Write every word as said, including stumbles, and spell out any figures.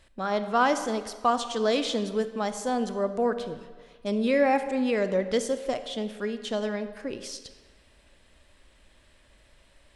My advice and expostulations with my sons were abortive, and year after year their disaffection for each other increased.